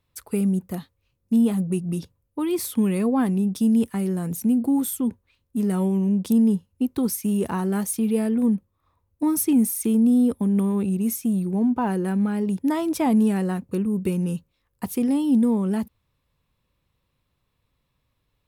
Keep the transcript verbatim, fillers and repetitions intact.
square meter ní agbègbè. Orísun rẹ̀ wà ní Guinea Islands ní gúúsù ìlà oòrùn Guinea nítòsí ààlà Sierra Leone. Wọ́n sì ń ṣe ní ọ̀nà ìrísí ìwọ̀nba ààlà Mali. Niger ní ààlà pẹ̀lú Benin àti lẹ́yìn náà láti